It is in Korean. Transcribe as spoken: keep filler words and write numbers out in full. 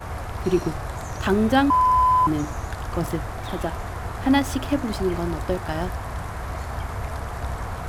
그리고 당장 는 것을 찾아 하나씩 해보시는 건 어떨까요?